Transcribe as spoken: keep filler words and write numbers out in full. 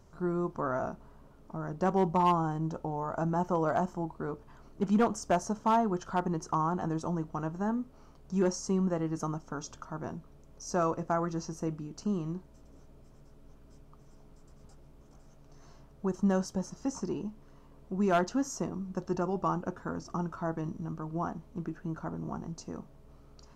group or a or a double bond or a methyl or ethyl group, if you don't specify which carbon it's on and there's only one of them, you assume that it is on the first carbon. So if I were just to say butene, with no specificity, we are to assume that the double bond occurs on carbon number one, in between carbon one and two.